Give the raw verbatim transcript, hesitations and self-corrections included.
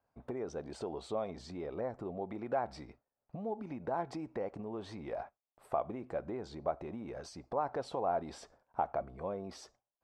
Empresa de soluções de eletromobilidade, mobilidade e tecnologia. Fabrica desde baterias e placas solares a caminhões,